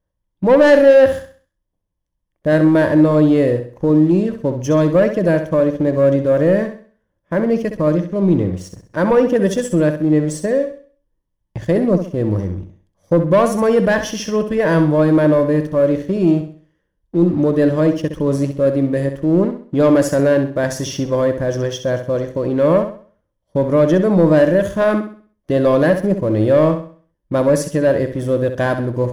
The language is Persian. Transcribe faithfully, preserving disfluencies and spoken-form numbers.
مورخ در معنای کلی خب جایگاهی که در تاریخ نگاری داره همینه که تاریخ رو می نویسه. اما این که به چه صورت می نویسه خیلی نکته مهمی. خب باز ما یه بخشش رو توی انواع منابع تاریخی، اون مدل هایی که توضیح دادیم بهتون، یا مثلا بحث شیوه های پژوهش در تاریخ و اینا، خب راجع به مورخ هم دلالت میکنه، یا مباحثی که در اپیزود قبل گفت